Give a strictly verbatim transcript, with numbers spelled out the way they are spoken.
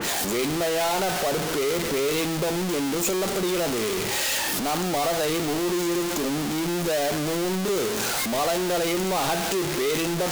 வெண்மையான பருப்பே பேரின்பம் என்று சொல்லப்படுகிறது. நம் மனதை மூடியிருக்கும் இந்த மூன்று மலங்களையும் அகற்றி பேரின்ப